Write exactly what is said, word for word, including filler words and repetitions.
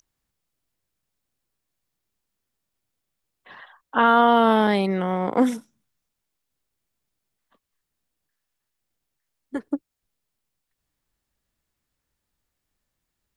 Ay, no.